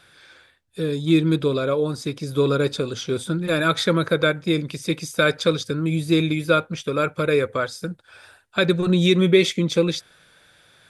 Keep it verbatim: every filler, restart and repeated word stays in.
E, yirmi dolara, on sekiz dolara çalışıyorsun. Yani akşama kadar diyelim ki sekiz saat çalıştın mı yüz elli yüz altmış dolar para yaparsın. Hadi bunu yirmi beş gün çalış